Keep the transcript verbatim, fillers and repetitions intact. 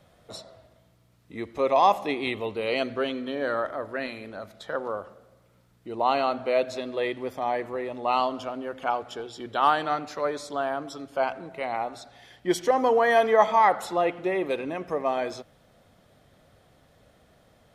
You put off the evil day and bring near a reign of terror. You lie on beds inlaid with ivory and lounge on your couches. You dine on choice lambs and fattened calves. You strum away on your harps like David and improvise